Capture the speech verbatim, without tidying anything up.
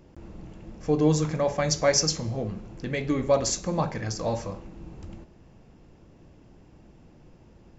For those who cannot find spices from home, they make do with what the supermarket has to offer.